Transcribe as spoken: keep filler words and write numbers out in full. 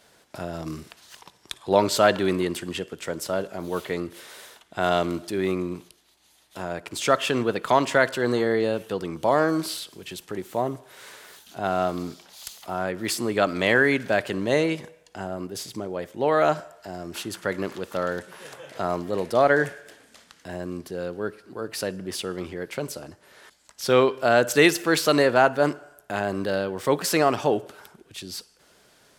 Um, alongside doing the internship with Trentside, I'm working um, doing uh, construction with a contractor in the area, building barns, which is pretty fun. Um, I recently got married back in May. Um, this is my wife, Laura. Um, she's pregnant with our um, little daughter, and uh, we're, we're excited to be serving here at Trentside. So uh, today's the first Sunday of Advent, and uh, we're focusing on hope, which is